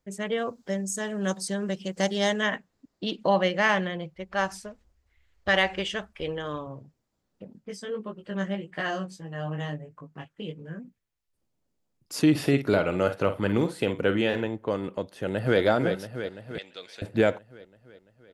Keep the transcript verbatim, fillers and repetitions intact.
Necesario pensar en una opción vegetariana y o vegana en este caso, para aquellos que no, que que son un poquito más delicados a la hora de compartir, ¿no? Sí, sí, claro, nuestros menús siempre vienen con opciones veganas. Entonces ya